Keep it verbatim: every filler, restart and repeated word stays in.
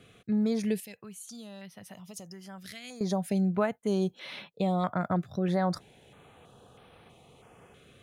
mais je le fais aussi, euh, ça, ça, en fait, ça devient vrai et j'en fais une boîte et, et un, un, un projet entre